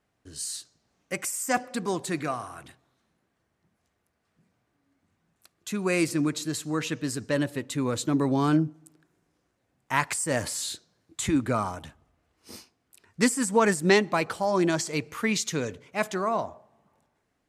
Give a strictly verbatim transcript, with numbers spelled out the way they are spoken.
acceptable to God. Two ways in which this worship is a benefit to us. Number one, access to God. This is what is meant by calling us a priesthood. After all,